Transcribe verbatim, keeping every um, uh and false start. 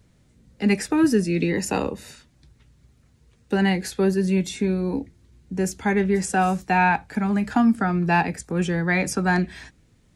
it exposes you to yourself. But then it exposes you to this part of yourself that could only come from that exposure, right? So then